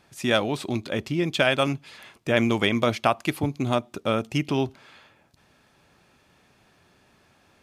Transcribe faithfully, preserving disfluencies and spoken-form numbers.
C I Os und I T-Entscheidern, der im November stattgefunden hat. Äh, Titel